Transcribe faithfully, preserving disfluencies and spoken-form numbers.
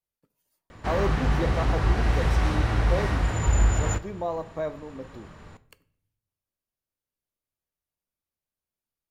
Але будь-яка обрубка цієї імперії завжди мала певну мету.